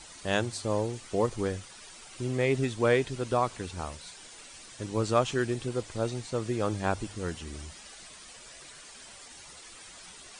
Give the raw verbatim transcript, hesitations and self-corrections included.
And so, forthwith, he made his way to the doctor's house, and was ushered into the presence of the unhappy clergyman.